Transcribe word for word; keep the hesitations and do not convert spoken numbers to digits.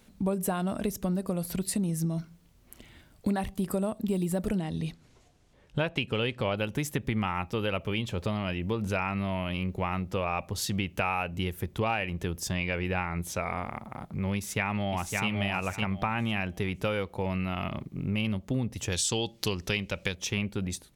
Bolzano risponde con l'ostruzionismo. Un articolo di Elisa Brunelli. L'articolo ricorda il triste primato della provincia autonoma di Bolzano in quanto a possibilità di effettuare l'interruzione di gravidanza. Noi siamo assieme siamo, alla siamo. Campania il territorio con meno punti, cioè sotto il trenta per cento di